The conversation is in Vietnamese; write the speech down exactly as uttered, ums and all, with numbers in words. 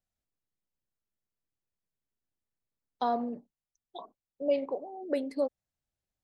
Ờm, mình cũng bình thường.